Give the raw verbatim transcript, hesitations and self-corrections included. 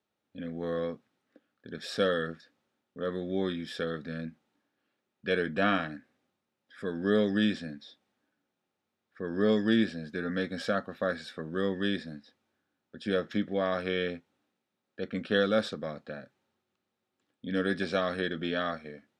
in the world that have served, whatever war you served in, that are dying for real reasons, for real reasons, that are making sacrifices for real reasons. But you have people out here that can care less about that. You know, they're just out here to be out here.